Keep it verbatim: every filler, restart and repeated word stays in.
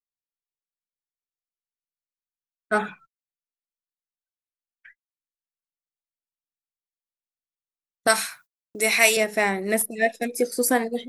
صح. صح، دي حقيقة فعلا. الناس اللي عارفة انتي، خصوصا ان احنا